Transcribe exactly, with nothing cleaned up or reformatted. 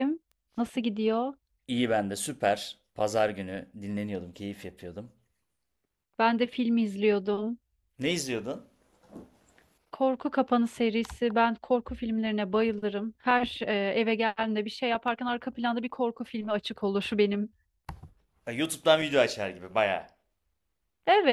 Mert'im. Nasıl gidiyor? İyi ben de süper. Pazar günü dinleniyordum, keyif yapıyordum. Ben de film izliyordum. Ne izliyordun? Korku Kapanı serisi. Ben korku filmlerine bayılırım. Her e, eve geldiğimde bir şey yaparken arka planda bir korku filmi açık olur benim. Ha, YouTube'dan video açar gibi bayağı.